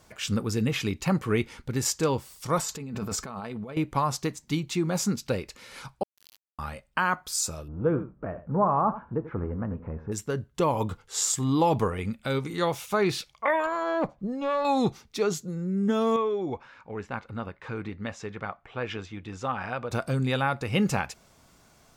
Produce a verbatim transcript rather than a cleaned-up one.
action that was initially temporary but is still thrusting into the sky way past its detumescent date. My absolute bête noire, literally in many cases, the dog slobbering over your face. Oh, no, just no. Or is that another coded message about pleasures you desire but are only allowed to hint at?